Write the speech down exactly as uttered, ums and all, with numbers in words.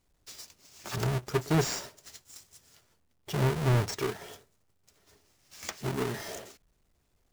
I'll put this giant monster in there.